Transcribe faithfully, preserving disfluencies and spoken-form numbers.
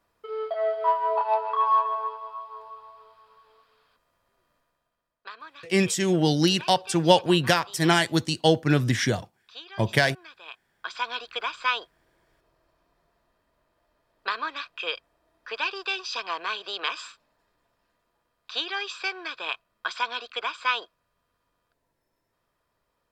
Into will lead up to what we got tonight with the open of the show. Okay?